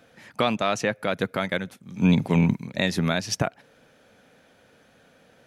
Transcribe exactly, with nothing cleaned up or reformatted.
kanta-asiakkaat, jotka on käynyt niin kuin ensimmäisestä